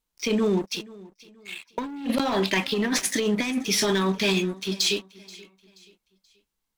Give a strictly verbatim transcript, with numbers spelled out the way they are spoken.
tenuti. Ogni volta che i nostri intenti sono autentici,